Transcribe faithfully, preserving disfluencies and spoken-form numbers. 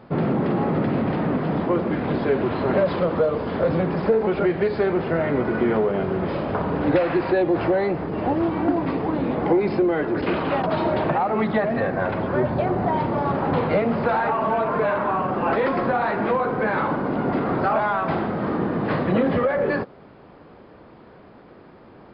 Supposed to be disabled train. That's no better. That's a disabled train. Supposed to be a disabled train with a D O A underneath. You got a disabled train? Police emergency. How do we get there now? Inside northbound. Inside northbound. Now, can you direct us?